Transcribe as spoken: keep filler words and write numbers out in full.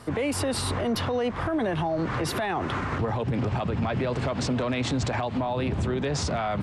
basis until a permanent home is found. We're hoping that the public might be able to come up with some donations to help Molly through this. Um,